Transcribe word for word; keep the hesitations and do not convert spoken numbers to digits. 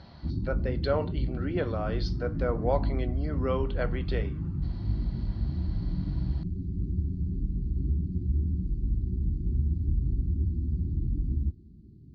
that they don't even realize that they're walking a new road every day.